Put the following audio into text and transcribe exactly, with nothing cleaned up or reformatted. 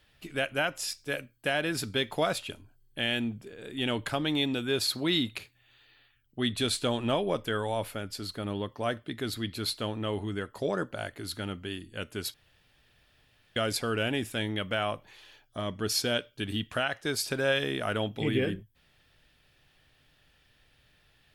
That that's that that is a big question. And, uh, you know, coming into this week, we just don't know what their offense is going to look like because we just don't know who their quarterback is going to be at this. You guys heard anything about uh, Brissett? Did he practice today? I don't believe he did. He...